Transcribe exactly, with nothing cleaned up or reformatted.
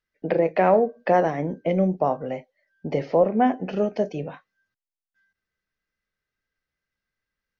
recau cada any en un poble, de forma rotativa.